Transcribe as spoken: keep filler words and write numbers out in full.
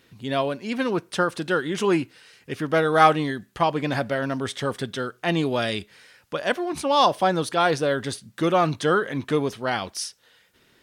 You know, and even with turf to dirt, usually if you're better routing, you're probably going to have better numbers turf to dirt anyway. But every once in a while, I'll find those guys that are just good on dirt and good with routes.